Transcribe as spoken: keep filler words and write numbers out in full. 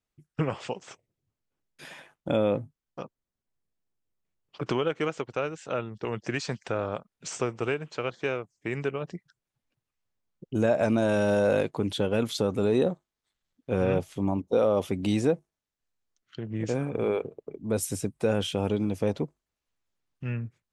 المحفظة. اه. كنت بقول لك ايه، بس كنت عايز اسال، انت ما قلتليش انت الصيدليه اللي انت شغال فيها فين دلوقتي؟ لا، انا كنت شغال في صيدليه، آه، امم. في منطقه في الجيزه. في الجيزه. آه، بس سبتها الشهرين اللي فاتوا. امم.